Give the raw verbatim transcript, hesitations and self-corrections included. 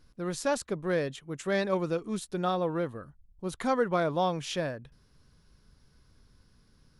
The Ruseska Bridge, which ran over the Ustinalo River, was covered by a long shed.